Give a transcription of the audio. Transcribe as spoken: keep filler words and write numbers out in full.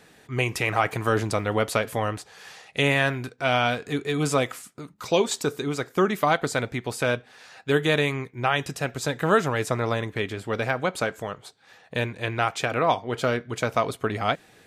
maintain high conversions on their website forums. And uh, it, it was like f- close to, th- it was like thirty-five percent of people said they're getting nine to ten percent conversion rates on their landing pages where they have website forums and, and not chat at all, which I, which I thought was pretty high.